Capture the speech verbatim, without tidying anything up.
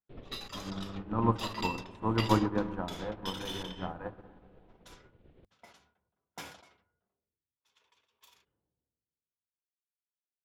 Non lo so ancora, solo che voglio viaggiare, vorrei viaggiare.